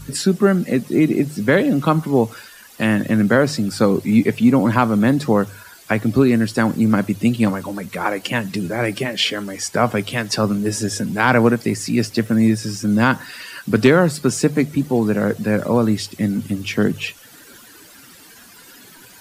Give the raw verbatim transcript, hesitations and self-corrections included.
It's super, it, it, it's very uncomfortable and, and embarrassing. So you, if you don't have a mentor, I completely understand what you might be thinking. I'm like, oh my God, I can't do that. I can't share my stuff. I can't tell them this, this, and that. Or what if they see us differently, this, this, and that? But there are specific people that are, that, or at least in, in church,